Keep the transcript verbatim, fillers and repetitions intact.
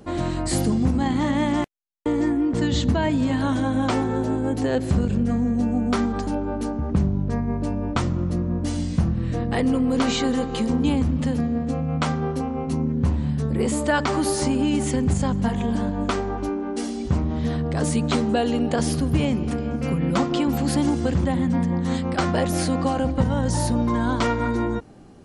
Sto momento sbagliato è fornuto e non mi riuscirò più niente, resta così senza parlare, casi più belli in tasto vientre, con gli occhi infusi in un perdente che ha perso cuore per suonare.